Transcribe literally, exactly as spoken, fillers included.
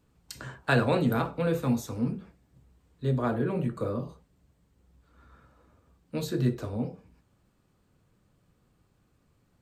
Alors on y va, on le fait ensemble. Les bras le long du corps. On se détend.